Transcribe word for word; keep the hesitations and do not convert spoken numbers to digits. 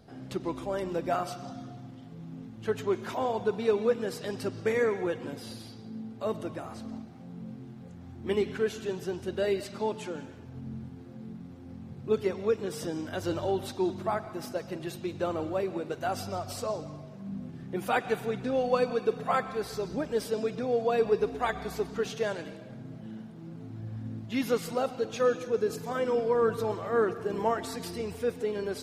to proclaim the gospel. Church, we're called to be a witness and to bear witness of the gospel. Many Christians in today's culture look at witnessing as an old school practice that can just be done away with, but that's not so. In fact, if we do away with the practice of witnessing, we do away with the practice of Christianity. Jesus left the church with his final words on earth in Mark sixteen fifteen in his